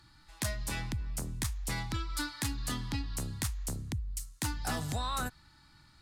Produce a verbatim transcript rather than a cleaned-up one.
I want